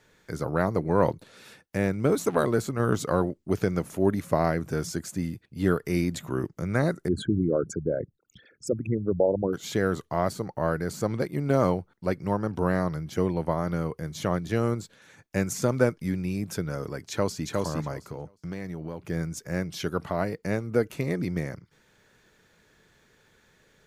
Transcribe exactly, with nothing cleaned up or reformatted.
is around the world. And most of our listeners are within the forty-five to sixty year age group. And that is who we are today. Something Came from Baltimore shares awesome artists, some that you know, like Norman Brown and Joe Lovano and Sean Jones, and some that you need to know, like Chelsea, Chelsea Carmichael, Chelsea. Emmanuel Wilkins, and Sugar Pie, and the Candyman.